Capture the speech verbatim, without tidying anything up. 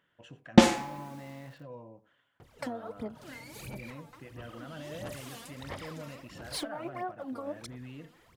o sus canciones o... Claro, claro. Tiene, de alguna manera ellos tienen que monetizar para, bueno, para poder vivir